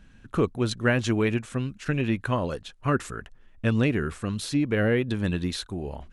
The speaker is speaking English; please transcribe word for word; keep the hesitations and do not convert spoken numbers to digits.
Cook was graduated from Trinity College, Hartford, and later from Seabury Divinity School.